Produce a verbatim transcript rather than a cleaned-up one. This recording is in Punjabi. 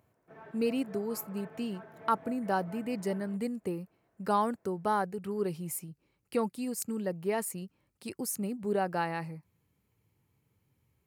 ਮੇਰੀ ਦੋਸਤ ਦੀ ਧੀ ਆਪਣੀ ਦਾਦੀ ਦੇ ਜਨਮਦਿਨ 'ਤੇ ਗਾਉਣ ਤੋਂ ਬਾਅਦ ਰੋ ਰਹੀ ਸੀ ਕਿਉਂਕਿ ਉਸ ਨੂੰ ਲੱਗਿਆ ਸੀ ਕੀ ਉਸ ਨੇ ਬੁਰਾ ਗਾਇਆ ਹੈ।